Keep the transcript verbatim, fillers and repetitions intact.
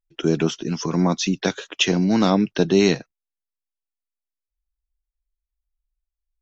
Tu je dost informací, tak k čemu nám tedy je?